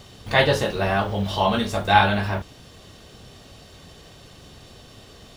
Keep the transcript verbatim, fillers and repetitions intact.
ใกล้จะเสร็จแล้วผมขอมาหนึ่งสัปดาห์แล้วนะครับ